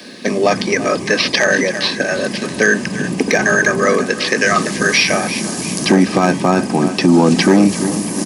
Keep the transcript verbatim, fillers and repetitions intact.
lucky about this target. Uh, that's the third gunner in a row that's hit it on the first shot. three five five point two one three.